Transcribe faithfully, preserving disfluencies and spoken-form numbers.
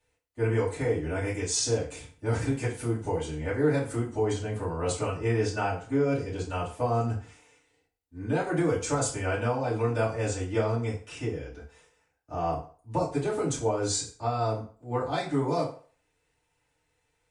going to be okay. You're not going to get sick. You're not going to get food poisoning. Have you ever had food poisoning from a restaurant? It is not good. It is not fun. Never do it. Trust me. I know. I learned that as a young kid. Uh, but the difference was, um, where I grew up,